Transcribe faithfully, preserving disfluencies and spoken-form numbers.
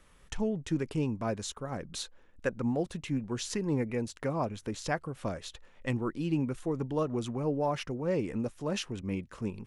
told to the king by the scribes that the multitude were sinning against God as they sacrificed, and were eating before the blood was well washed away and the flesh was made clean.